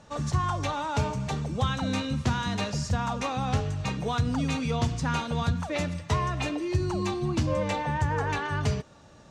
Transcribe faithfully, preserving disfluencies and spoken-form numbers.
Tower, one finest hour, one New York town, one Fifth Avenue, yeah.